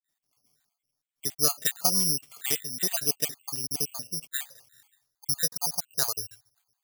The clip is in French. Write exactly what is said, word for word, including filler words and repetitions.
Ils doivent être administrés dès la détection d'une lésion suspecte ou nettement cancéreuse.